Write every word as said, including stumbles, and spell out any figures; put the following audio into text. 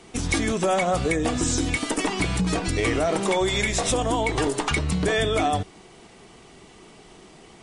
Ciudades, el arco iris sonoro de la